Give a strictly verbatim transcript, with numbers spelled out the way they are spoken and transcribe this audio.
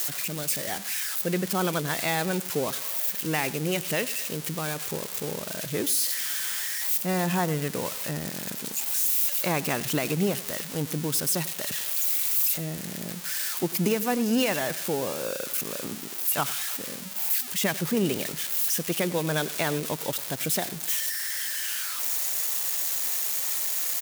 kan man säga. Och det betalar man här även på lägenheter, inte bara på, på hus. Eh, här är det då eh, ägarlägenheter och inte bostadsrätter. Eh, och det varierar på, ja, på köpeskillingen. Så det kan gå mellan en och åtta procent.